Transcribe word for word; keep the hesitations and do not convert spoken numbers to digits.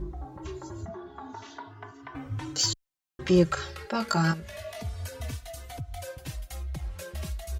Пик. Пока.